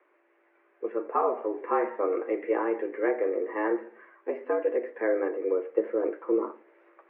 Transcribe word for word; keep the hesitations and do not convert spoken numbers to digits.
With a powerful Python A P I to Dragon in hand, I started experimenting with different commands.